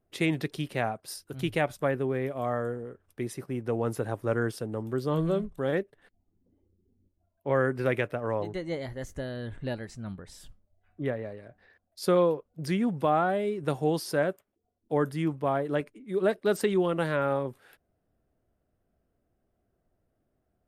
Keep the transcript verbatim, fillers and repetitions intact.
change the keycaps. The mm. keycaps, by the way, are basically the ones that have letters and numbers on mm-hmm. them, right? Or did I get that wrong? Yeah, yeah, that's the letters and numbers. Yeah, yeah, yeah. So, do you buy the whole set, or do you buy like you? Let Let's say you want to have